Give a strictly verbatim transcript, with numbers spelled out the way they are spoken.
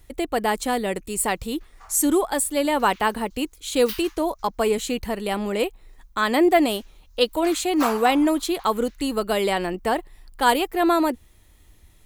पदाच्या लढतीसाठी सुरू असलेल्या वाटाघाटीत शेवटी तो अपयशी ठरल्यामुळे, आनंदने एकोणीसशे नवव्याण्णऊची आवृत्ती वगळल्यानंतर कार्यक्रमामध्ये